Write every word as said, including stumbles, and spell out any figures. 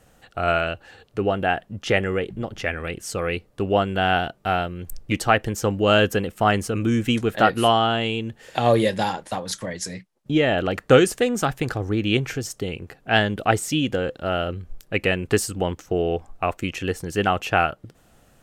uh, the one that generate not generate sorry the one that um you type in some words and it finds a movie with that if, line. Oh yeah, that that was crazy. Yeah, like those things I think are really interesting, and I see that um again, this is one for our future listeners in our chat.